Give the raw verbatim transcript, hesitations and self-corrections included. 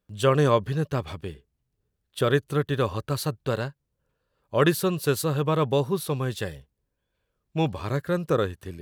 ଜଣେ ଅଭିନେତା ଭାବେ, ଚରିତ୍ରଟିର ହତାଶା ଦ୍ୱାରା ଅଡିସନ୍ ଶେଷ ହେବାର ବହୁ ସମୟ ଯାଏଁ ମୁଁ ଭାରାକ୍ରାନ୍ତ ରହିଥିଲି।